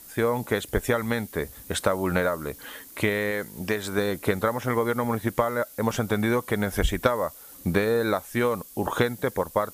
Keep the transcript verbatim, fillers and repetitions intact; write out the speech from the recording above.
que especialmente está vulnerable, que desde que entramos en el gobierno municipal hemos entendido que necesitaba de la acción urgente por parte